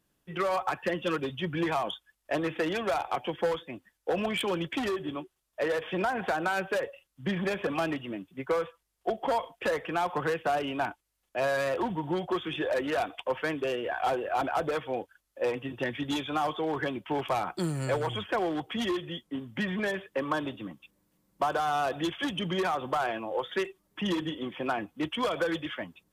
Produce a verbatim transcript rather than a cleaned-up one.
draw attention of the Jubilee House and they say you are at forcing almost show ni P A D no finance and answer business and management because uko tech now professor ina eh ugugu ko social yeah offend the abefo intent videos now also when the profile e was to say we P A D in business and management but uh the free Jubilee House by no or say P A D in finance the two are very different.